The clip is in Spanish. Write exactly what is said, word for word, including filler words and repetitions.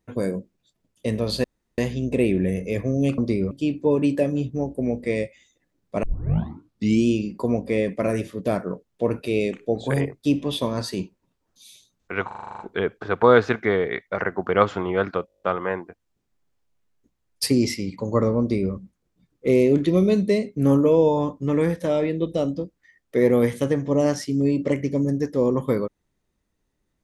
juego. Entonces es increíble, es un contigo. Equipo ahorita mismo como que y como que para disfrutarlo, porque Sí, pocos equipos son así. recu- eh, se puede decir que ha recuperado su nivel totalmente. Sí, sí, concuerdo contigo. Eh, últimamente no lo, no los estaba viendo tanto, pero esta temporada sí me vi prácticamente todos los juegos.